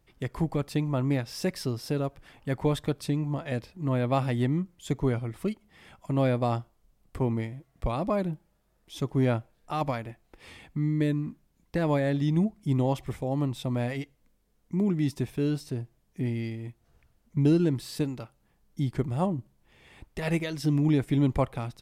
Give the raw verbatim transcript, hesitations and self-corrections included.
Jeg kunne godt tænke mig en mere sexet setup. Jeg kunne også godt tænke mig, at når jeg var herhjemme, så kunne jeg holde fri. Og når jeg var på, med, på arbejde, så kunne jeg arbejde. Men der hvor jeg er lige nu i Norse Performance, som er muligvis det fedeste øh, medlemscenter i København, der er det ikke altid muligt at filme en podcast.